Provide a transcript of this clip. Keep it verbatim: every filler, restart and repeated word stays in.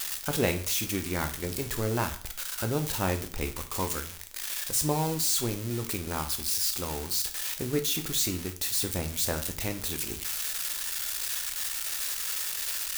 At length she drew the article into her lap and untied the paper covering. A small swing looking-glass was disclosed, in which she proceeded to survey herself attentively.